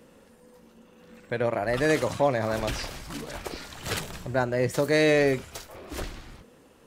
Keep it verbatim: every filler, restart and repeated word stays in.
Pero rarete de cojones, además. En plan, de esto que...